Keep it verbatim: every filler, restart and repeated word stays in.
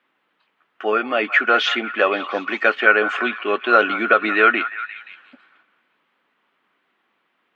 Poema itxura sinple hauen konplikazioaren fruitu ote da lilurabide hori?